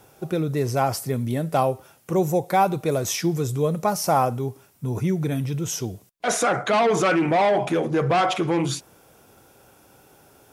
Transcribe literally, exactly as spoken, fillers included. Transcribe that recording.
pelo desastre ambiental provocado pelas chuvas do ano passado no Rio Grande do Sul. Essa causa animal, que é o debate que vamos